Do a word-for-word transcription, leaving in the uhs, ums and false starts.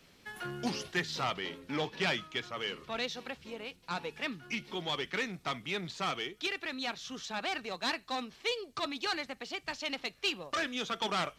Usted sabe lo que hay que saber. Por eso prefiere Ave Creme. Y como Ave Creme también sabe... quiere premiar su saber de hogar con cinco millones de pesetas en efectivo. Premios a cobrar